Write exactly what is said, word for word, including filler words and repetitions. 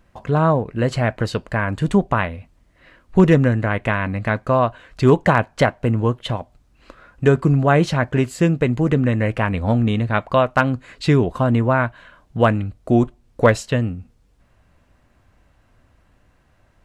บอกเล่าและแชร์ประสบการณ์ทั่วๆไปผู้ดำเนินรายการนะครับก็ถือโอกาสจัดเป็นเวิร์กช็อปโดยคุณไว้ชากฤษซึ่งเป็นผู้ดำเนินรายการในห้องนี้นะครับก็ตั้งชื่อหัวข้อนี้ว่า One Good Question